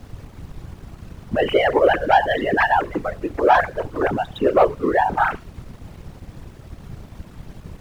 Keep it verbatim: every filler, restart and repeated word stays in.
Vegeu les bases generals i particulars de programació del programa.